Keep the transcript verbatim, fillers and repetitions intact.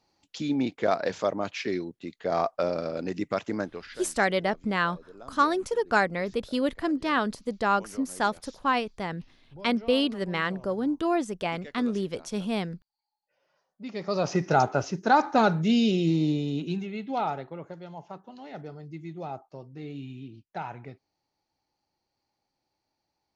chimica e farmaceutica uh, nel Dipartimento He started up now, calling to the gardener that he would come down to the dogs himself to quiet them, and bade the man go indoors again and leave it to him. Di che cosa si tratta? Si tratta di individuare quello che abbiamo fatto noi, abbiamo individuato dei target